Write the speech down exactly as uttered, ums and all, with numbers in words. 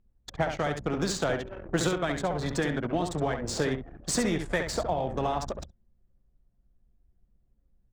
cash rates, but at this stage, Reserve Bank's obviously deemed that it wants to wait and see to see the effects of the last